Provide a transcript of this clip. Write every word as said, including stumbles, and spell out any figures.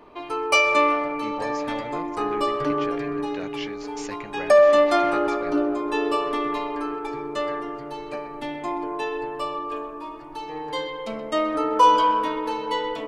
He was, however, the losing pitcher in the Dutch's second round defeat to Venezuela.